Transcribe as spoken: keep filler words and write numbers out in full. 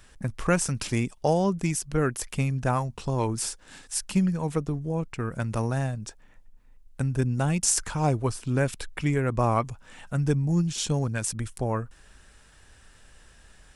And presently all these birds came down close, skimming over the water and the land. And the night sky was left clear above, and the moon shone as before.